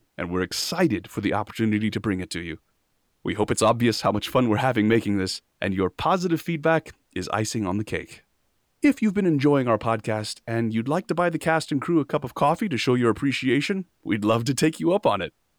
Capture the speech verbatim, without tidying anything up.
and we're excited for the opportunity to bring it to you. We hope it's obvious how much fun we're having making this, and your positive feedback is icing on the cake. If you've been enjoying our podcast and you'd like to buy the cast and crew a cup of coffee to show your appreciation, we'd love to take you up on it.